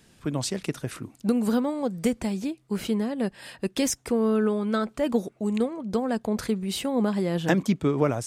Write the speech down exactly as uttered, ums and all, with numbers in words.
prudentielle qui est très floue. Donc vraiment détaillé au final, qu'est-ce que l'on intègre ou non dans la contribution au mariage ? Un petit peu, voilà.